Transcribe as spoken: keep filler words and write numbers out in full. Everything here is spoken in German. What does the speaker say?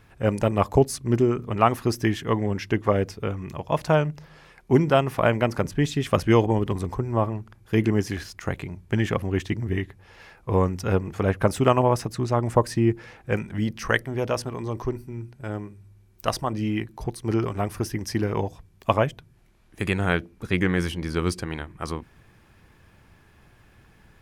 ähm, dann nach kurz-, mittel- und langfristig irgendwo ein Stück weit ähm, auch aufteilen. Und dann vor allem ganz, ganz wichtig, was wir auch immer mit unseren Kunden machen, regelmäßiges Tracking. Bin ich auf dem richtigen Weg? Und ähm, vielleicht kannst du da noch was dazu sagen, Foxy. Ähm, wie tracken wir das mit unseren Kunden, ähm, dass man die kurz-, mittel- und langfristigen Ziele auch erreicht? Wir gehen halt regelmäßig in die Servicetermine. Also